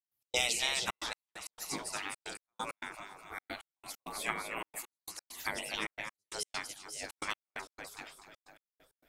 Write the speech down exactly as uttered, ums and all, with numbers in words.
piégé dans la situation comme une familiale.